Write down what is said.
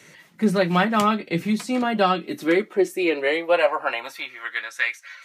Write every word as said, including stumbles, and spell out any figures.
Because, like, my dog, if you see my dog, it's very prissy and very whatever. Her name is Fifi, for goodness sakes.